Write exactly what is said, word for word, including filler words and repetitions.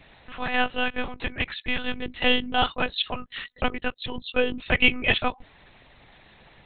Vorhersage und dem experimentellen Nachweis von Gravitationswellen vergingen etwa